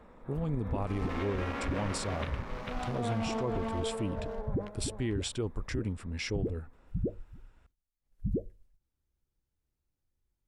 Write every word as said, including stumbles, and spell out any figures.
Rolling the body of the warrior to one side, Tarzan struggled to his feet, the spear still protruding from his shoulder.